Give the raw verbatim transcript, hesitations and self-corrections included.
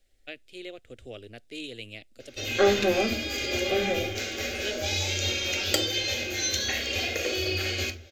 ที่เรียกว่าถั่วๆหรือนัตตี้อะไรเงี้ยก็จะเป็นอ่าฮะอ่าฮะ